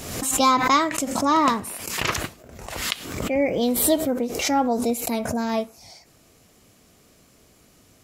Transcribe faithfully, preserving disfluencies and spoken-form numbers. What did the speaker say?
Let's get back to class. You're in super big trouble this time, Clyde.